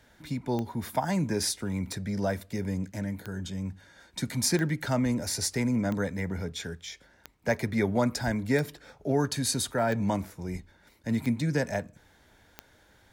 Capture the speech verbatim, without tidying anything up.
people who find this stream to be life-giving and encouraging to consider becoming a sustaining member at Neighborhood Church. That could be a one-time gift or to subscribe monthly. And you can do that at